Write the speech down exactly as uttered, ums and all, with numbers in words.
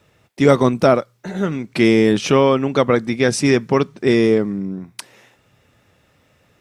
Te iba a contar que yo nunca practiqué así deporte, eh,